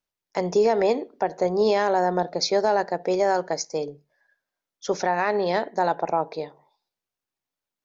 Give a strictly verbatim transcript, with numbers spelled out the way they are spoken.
Antigament pertanyia a la demarcació de la Capella del Castell, sufragània de la parròquia.